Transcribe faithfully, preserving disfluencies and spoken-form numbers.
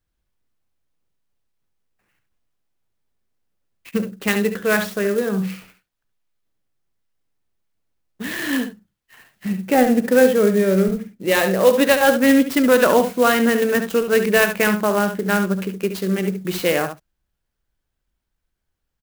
Kendi Crush sayılıyor mu? Kendi Crush oynuyorum. Yani o biraz benim için böyle offline hani metroda giderken falan filan vakit geçirmelik bir şey